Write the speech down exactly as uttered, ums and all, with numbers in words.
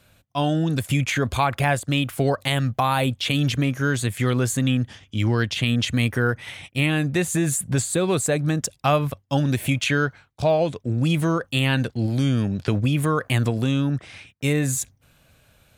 Own, the future of podcast made for and by changemakers. If you're listening, you are a changemaker. And this is the solo segment of Own the Future called Weaver and Loom. The Weaver and the Loom is